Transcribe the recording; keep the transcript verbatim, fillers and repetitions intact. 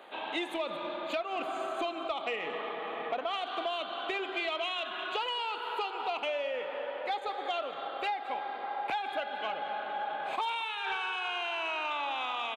इस वक्त जरूर सुनता है, परमात्मा दिल की आवाज जरूर सुनता है। कैसे पुकारो, देखो, ऐसे पुकारो।